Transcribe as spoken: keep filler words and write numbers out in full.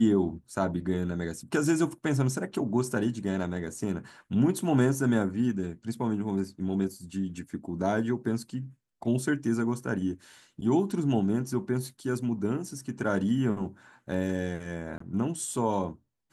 eu, sabe, ganhando na Mega Sena. Porque às vezes eu fico pensando, será que eu gostaria de ganhar na Mega Sena? Muitos momentos da minha vida, principalmente em momentos em momentos de dificuldade, eu penso que com certeza gostaria. Em outros momentos, eu penso que as mudanças que trariam, eh, não só